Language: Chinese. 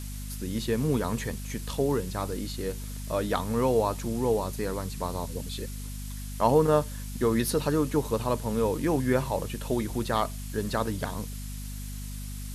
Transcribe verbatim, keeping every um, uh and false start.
死一些牧羊犬去偷人家的一些呃羊肉啊、猪肉啊这些乱七八糟的东西。然后呢，有一次他就就和他的朋友又约好了去偷一户家人家的羊。